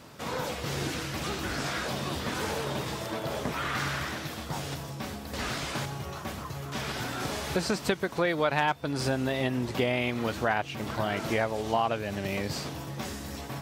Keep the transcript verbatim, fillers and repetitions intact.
This is typically what happens in the end game with Ratchet and Clank. You have a lot of enemies.